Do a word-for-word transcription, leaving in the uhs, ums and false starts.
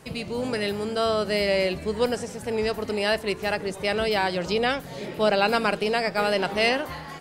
Baby boom en el mundo del fútbol. No sé si has tenido oportunidad de felicitar a Cristiano y a Georgina por Alana Martina, que acaba de nacer.